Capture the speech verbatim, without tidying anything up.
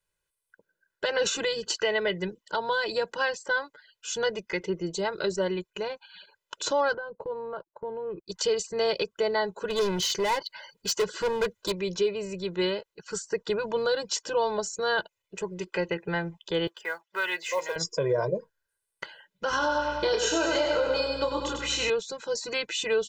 Ben aşureyi hiç denemedim ama yaparsam şuna dikkat edeceğim özellikle. Sonradan konu, konu içerisine eklenen kuru yemişler, işte fındık gibi, ceviz gibi, fıstık gibi bunların çıtır olmasına çok dikkat etmem gerekiyor. Böyle Nasıl düşünüyorum. çıtır yani? Daha yani şöyle örneğin nohutu pişiriyorsun, fasulyeyi pişiriyorsun.